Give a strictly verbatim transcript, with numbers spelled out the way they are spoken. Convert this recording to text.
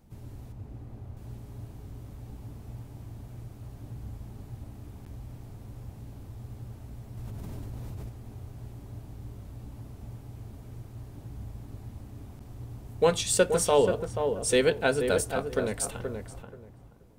Once you set this all up, save it as a desktop for next time.